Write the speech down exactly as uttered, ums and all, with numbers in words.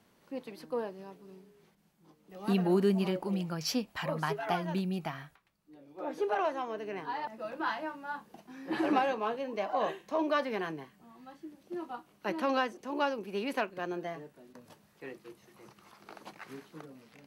그게 좀 있을 거예요, 제가 보기에는. 이 모든 일을 꾸민 것이 바로 맏딸 미미다. 어, 신발 가서 하면 어떡해. 아, 얼마 아니야, 엄마. 얼마 아니야, 막 그랬는데, 어, 통 가지고 해놨네. 어, 엄마 신어, 신어봐. 아니, 통 가지고, 통 가지고 비대 유사할 것 같는데.